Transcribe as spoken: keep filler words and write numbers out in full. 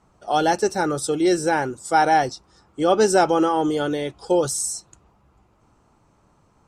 آلت تناسلی زن، فرج یا به زبان عامیانه کس